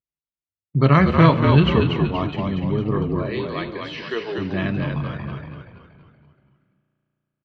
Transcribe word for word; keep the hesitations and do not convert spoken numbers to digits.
But I but felt I miserable, miserable watching him wither away like a shriveled dandelion.